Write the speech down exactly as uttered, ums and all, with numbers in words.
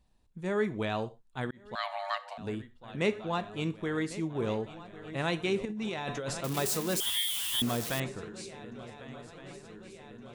Very well, I replied. Make what inquiries you will, and I gave him the address of my solicitor and my bankers.